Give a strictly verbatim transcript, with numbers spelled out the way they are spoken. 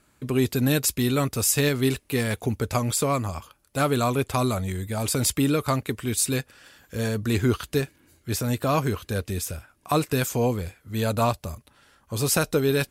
bryte ned spilleren til å se hvilke kompetanser han har. Der vil aldri tallene ljuge. Altså en spiller kan ikke plutselig eh, bli hurtig hvis han ikke har hurtighet i seg. Alt det får vi via dataen. Og så setter vi det